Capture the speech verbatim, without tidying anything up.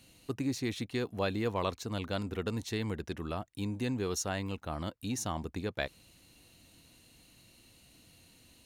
സാമ്പത്തിക ശേഷിക്ക് വലിയ വളർച്ച നൽകാൻ ദൃഢനിശ്ചയമെടുത്തിട്ടുള്ള ഇന്ത്യൻ വ്യവസായങ്ങൾക്കാണ് ഈ സാമ്പത്തിക പാക്കേജ്.